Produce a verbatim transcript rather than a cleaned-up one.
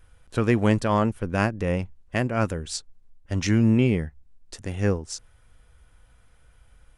So they went on for that day and others, and drew near to the hills.